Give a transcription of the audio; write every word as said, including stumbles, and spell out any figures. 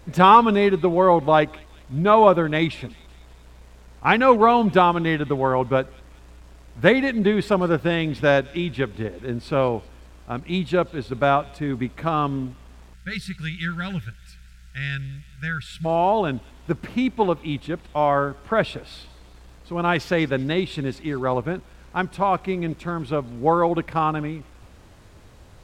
dominated the world like no other nation. I know Rome dominated the world, but they didn't do some of the things that Egypt did. And so um, Egypt is about to become basically irrelevant. And they're small, and the people of Egypt are precious. So when I say the nation is irrelevant, I'm talking in terms of world economy,